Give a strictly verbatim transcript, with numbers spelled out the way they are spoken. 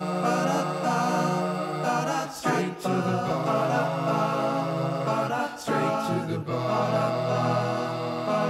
Straight to the bar. Straight to the bar.